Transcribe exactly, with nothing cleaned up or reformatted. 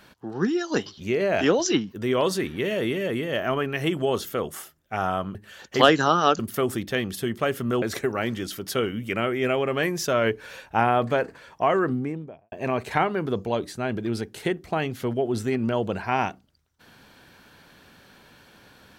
Really? Yeah. The Aussie? The Aussie, yeah, yeah, yeah. I mean, he was filth. Um, played hard. Some filthy teams too. He played for Glasgow Rangers for two, you know you know what I mean? So, uh, but I remember, and I can't remember the bloke's name, but there was a kid playing for what was then Melbourne Heart.